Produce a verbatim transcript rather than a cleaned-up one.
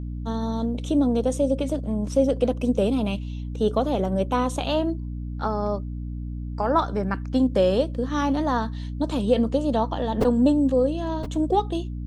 Ờ, khi mà người ta xây dựng cái dựng xây dựng cái đập kinh tế này này, thì có thể là người ta sẽ, ờ, có lợi về mặt kinh tế. Thứ hai nữa là nó thể hiện một cái gì đó, gọi là, đồng minh với, ơ, Trung Quốc đi.